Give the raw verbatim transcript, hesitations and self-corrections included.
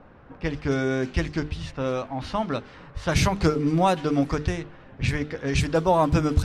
quelques, quelques pistes ensemble, sachant que moi, de mon côté, je vais, je vais d'abord un peu me